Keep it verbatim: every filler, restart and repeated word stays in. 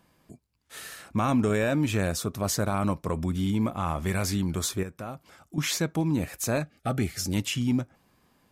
Mám dojem, že sotva se ráno probudím a vyrazím do světa, už se po mně chce, abych s něčím